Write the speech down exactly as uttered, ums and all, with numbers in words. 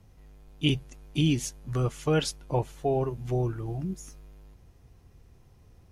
It is the first of four volumes.